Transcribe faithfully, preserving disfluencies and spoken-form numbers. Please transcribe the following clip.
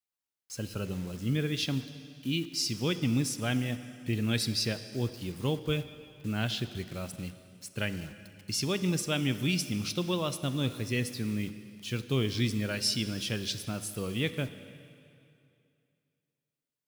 с Альфредом Владимировичем. И сегодня мы с вами переносимся от Европы к нашей прекрасной стране. И сегодня мы с вами выясним, что было основной хозяйственной чертой жизни России в начале шестнадцатого века,